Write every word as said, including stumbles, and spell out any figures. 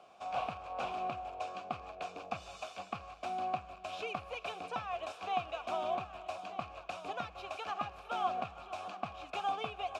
Tonight she's gonna have fun. She's gonna leave it